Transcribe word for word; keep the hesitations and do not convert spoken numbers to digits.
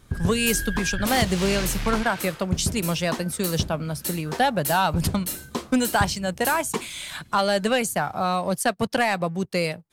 виступів, щоб на мене дивилися, хореографія в тому числі. Може, я танцюю лише там на столі у тебе, да, або там у Наташі на терасі. Але дивися, оце потреба бути